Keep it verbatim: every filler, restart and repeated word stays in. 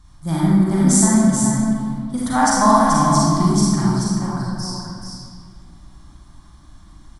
Then, very suddenly, he thrust all attention to his trouser pockets.